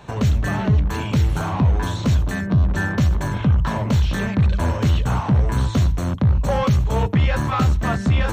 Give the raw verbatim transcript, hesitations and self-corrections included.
Und bald die Faust kommt, steckt euch aus und probiert, was passiert,